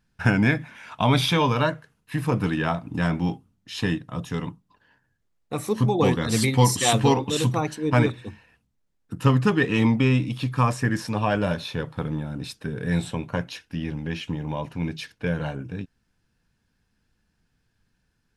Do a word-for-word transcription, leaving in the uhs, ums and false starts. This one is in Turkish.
Hani ama şey olarak FIFA'dır ya. Yani bu şey atıyorum. Ya futbol Futbol yani oyunları spor bilgisayarda spor onları spor takip hani ediyorsun. tabii tabii N B A iki K serisini hala şey yaparım yani işte en son kaç çıktı yirmi beş mi yirmi altı mı ne çıktı herhalde.